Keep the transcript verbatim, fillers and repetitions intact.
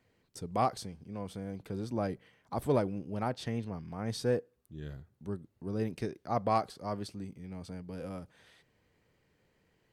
to boxing. You know what I'm saying? Because it's like I feel like when I change my mindset, yeah, re- relating. Cause I box, obviously. You know what I'm saying? But uh,